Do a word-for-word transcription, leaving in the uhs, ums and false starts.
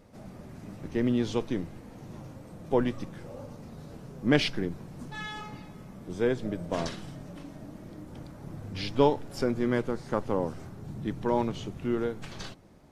Kemi një zotim politik me shkrim zez mbi të bardhë. Çdo centimetër katror i pronës së tyre